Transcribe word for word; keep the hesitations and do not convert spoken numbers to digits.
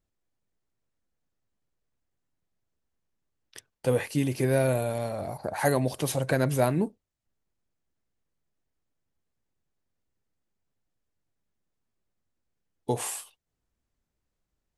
طب احكي لي كده حاجة مختصرة كده، نبذة عنه. اوف.